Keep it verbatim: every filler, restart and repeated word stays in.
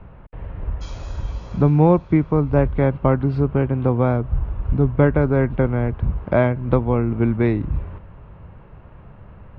The more people that can participate in the web, the better the internet and the world will be.